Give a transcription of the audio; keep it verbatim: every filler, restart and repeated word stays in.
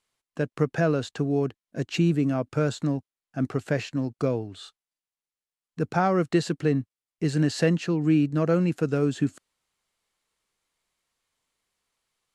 that propel us toward achieving our personal and professional goals. The Power of Discipline is an essential read not only for those who